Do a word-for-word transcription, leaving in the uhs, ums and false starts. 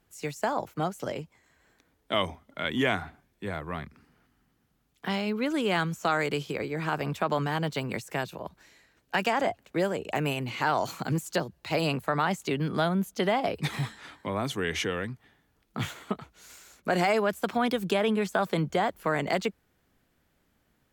It's yourself, mostly. Oh, uh, yeah. Yeah, right. I really am sorry to hear you're having trouble managing your schedule. I get it, really. I mean, hell, I'm still paying for my student loans today. Well, that's reassuring. But hey, what's the point of getting yourself in debt for an edu-